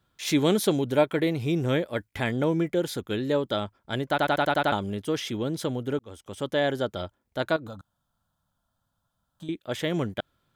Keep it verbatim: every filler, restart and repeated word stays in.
शिवनसमुद्राकडेन ही न्हंय अठ्ठ्याण्णव मीटर सकयल देंवता आनी ताका नामनेचो शिवनसमुद्र घसघसो तयार जाता, ताका गंगा की अशेंय म्हण्टात.